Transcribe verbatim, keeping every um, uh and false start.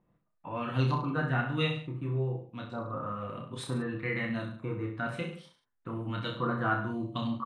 और हल्का-फुल्का जादू है क्योंकि वो मतलब अ, उससे रिलेटेड है नर्क के देवता से। तो मतलब थोड़ा जादू, पंख